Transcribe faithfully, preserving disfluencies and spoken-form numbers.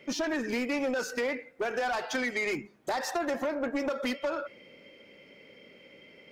opposition is leading in a state where they are actually leading. That's the difference between the people